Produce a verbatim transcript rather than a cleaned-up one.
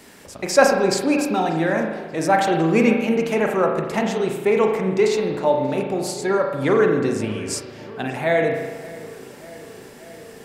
Excessively sweet-smelling urine is actually the leading indicator for a potentially fatal condition called maple syrup urine disease, an inherited